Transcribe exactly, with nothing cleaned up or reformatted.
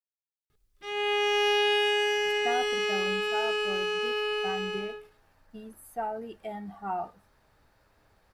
Está protagonizada por Dick Van Dyke y Sally Ann Howes.